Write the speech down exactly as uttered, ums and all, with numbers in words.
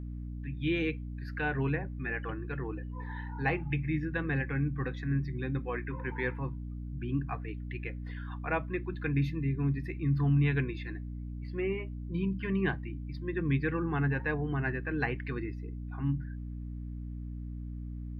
तो ये एक किसका रोल है, मेलाटोनिन का रोल है। Light decreases the melatonin production and signal in the body to prepare for being awake, ठीक है। और आपने कुछ कंडीशन देखे होंगे जैसे इंसोम्निया कंडीशन है, इसमें नींद क्यों नहीं आती, इसमें जो मेजर रोल माना जाता है वो माना जाता है लाइट की वजह से। हम